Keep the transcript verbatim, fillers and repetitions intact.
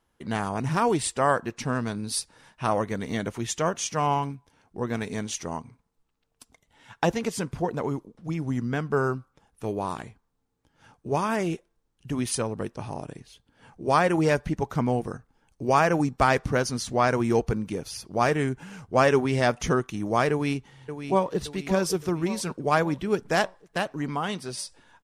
now. And how we start determines how we're going to end. If we start strong, we're going to end strong. I think it's important that we, we remember the why. Why do we celebrate the holidays? Why do we have people come over? Why do we buy presents? Why do we open gifts? Why do why do we have turkey? Why do we? Do we well, it's because we, of the reason why we do it. That that reminds us